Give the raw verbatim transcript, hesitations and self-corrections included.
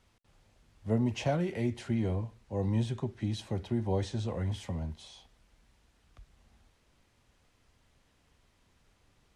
Vermicelli A Trio, or a musical piece for three voices or instruments.